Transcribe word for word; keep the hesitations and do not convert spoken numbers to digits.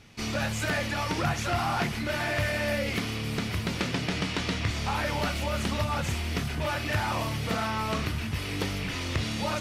that saved a wretch like me. I once was lost, but now I'm found.